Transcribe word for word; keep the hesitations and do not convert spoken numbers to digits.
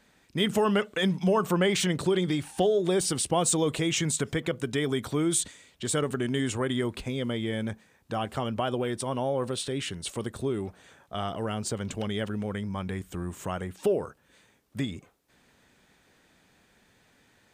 Need for more information, including the full list of sponsor locations to pick up the Daily Clues? Just head over to news radio K M A N dot com. And by the way, it's on all of our stations for the Clue uh, around seven twenty every morning, Monday through Friday for the